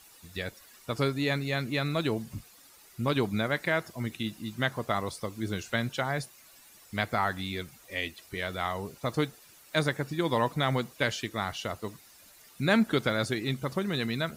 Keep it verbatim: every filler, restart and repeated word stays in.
egyet. Tehát, hogy ilyen, ilyen, ilyen nagyobb, nagyobb neveket, amik így, így meghatároztak bizonyos franchise-t, Metal Gear egy például. Tehát, hogy ezeket így odaraknám, hogy tessék, lássátok. Nem kötelező, én, tehát hogy mondjam, én nem,